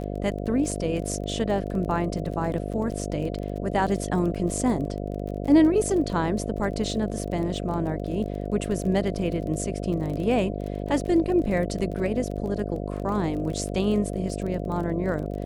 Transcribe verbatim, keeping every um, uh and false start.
that three states should have combined to divide a fourth state without its own consent. And in recent times, the partition of the Spanish monarchy, which was meditated in sixteen ninety-eight, has been compared to the greatest political crime which stains the history of modern Europe,